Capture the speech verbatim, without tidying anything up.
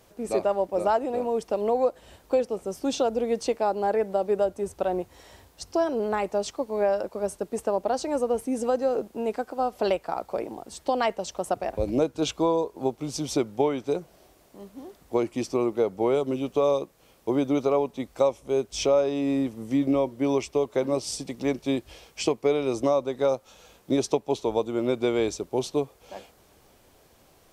Писите во позадина има уште многу кои што се слушаат, други чекаат на ред да бидат испрани. Што е најтешко кога кога сте писате во прашање за да се извади некаква флека ако има? Што најтешко се пере? Па најтешко во принцип се боите. Кој ќе истора дека е боја, меѓутоа овие другите работи, кафе, чај, вино, било што, кај нас сите клиенти што переле знаат дека ние сто проценти вадиме, не деветдесет проценти.